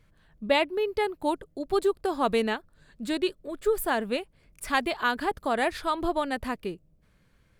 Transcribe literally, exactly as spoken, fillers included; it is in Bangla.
ব্যাডমিন্টন কোর্ট উপযুক্ত হবে না যদি উঁচু সার্ভে ছাদে আঘাত করার সম্ভাবনা থাকে।